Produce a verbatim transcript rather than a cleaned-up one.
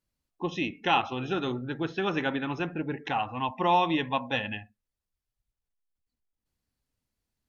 Così, caso, di solito queste cose capitano sempre per caso, no? Provi e va bene.